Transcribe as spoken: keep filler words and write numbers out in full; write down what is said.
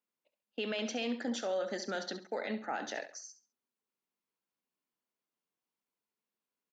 He maintained control of his most important projects.